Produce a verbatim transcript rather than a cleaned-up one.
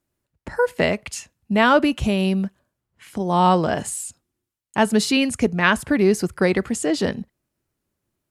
Perfect now became flawless, as machines could mass produce with greater precision.